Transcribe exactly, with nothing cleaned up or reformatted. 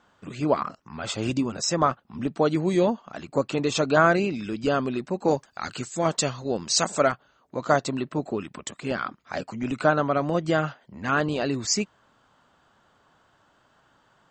Ruhiwa. Mashahidi wanasema mlipuaji huyo alikuwa akiendesha gari lililojaa milipuko akifuata huo msafara wakati mlipuko ulipotokea. Haikujulikana mara moja nani alihusika.